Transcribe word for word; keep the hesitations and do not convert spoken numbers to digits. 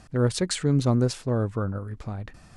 There are six rooms on this floor, Werner replied.